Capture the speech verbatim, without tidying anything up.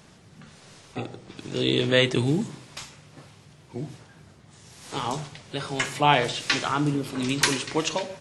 Uh, wil je weten hoe? Hoe? Nou, leg gewoon flyers met aanbiedingen van die winkel in de sportschool.